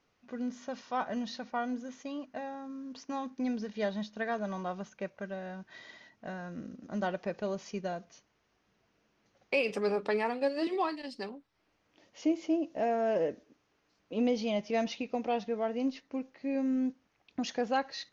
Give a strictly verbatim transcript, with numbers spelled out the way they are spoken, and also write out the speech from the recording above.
por nos, safa- nos safarmos assim, hum, senão tínhamos a viagem estragada, não dava sequer para hum, andar a pé pela cidade. Ei, também apanharam grandes molhas, não? Sim, sim. Ah, imagina, tivemos que ir comprar os gabardines porque hum, os casacos